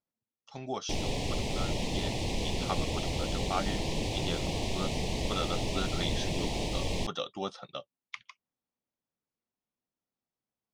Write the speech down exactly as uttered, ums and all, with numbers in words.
通过使用不同的语言以它们不同的蒸发率，并且粉丝或者粉丝可以是有孔的或者多层的。